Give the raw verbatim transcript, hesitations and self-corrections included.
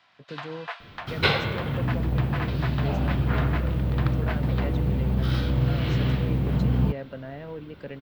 तो जो कैंपस के अंदर थोड़ा हमें एज मिलेगा। सच में ये कोचिंग किया है बनाया है और ये करंट